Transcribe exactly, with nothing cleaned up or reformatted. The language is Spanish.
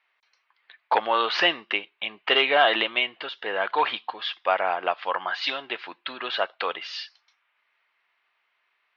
Como docente, entrega elementos pedagógicos para la formación de futuros actores.